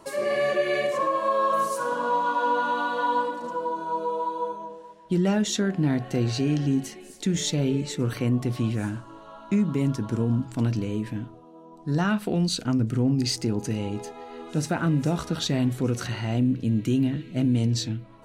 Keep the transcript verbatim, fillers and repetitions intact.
Je luistert naar het Taizé-lied Tu sei sorgente viva. U bent de bron van het leven. Laaf ons aan de bron die stilte heet, dat we aandachtig zijn voor het geheim in dingen en mensen,